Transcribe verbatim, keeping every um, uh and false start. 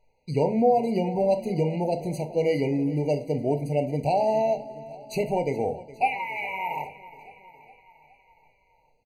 영모 아닌 영모 같은 영모 같은 사건에 연루가 됐던 모든 사람들은 다 체포가 되고 아!